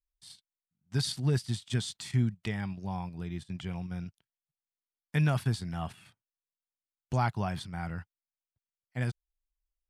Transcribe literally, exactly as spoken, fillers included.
this list is just too damn long, ladies and gentlemen. Enough is enough. Black Lives Matter. And as